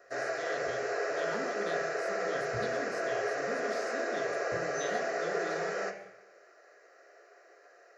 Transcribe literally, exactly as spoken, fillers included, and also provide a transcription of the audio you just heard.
And I'm looking at some of those pitching stats, and those are similar. Burnett, Liriano.